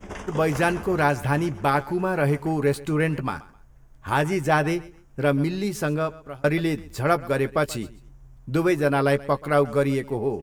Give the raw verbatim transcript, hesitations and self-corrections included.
अजरबैजानको राजधानी बाकुमा रहेको रेस्टुरेन्टमा हाजिजादे र मिल्लीसँग प्रहरीले झडप गरेपछि दुवैजनालाई पक्राउ गरिएको हो।